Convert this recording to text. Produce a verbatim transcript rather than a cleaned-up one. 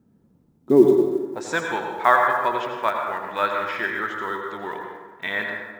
Ghost. A simple, powerful publishing platform allows you to share your story with the world. And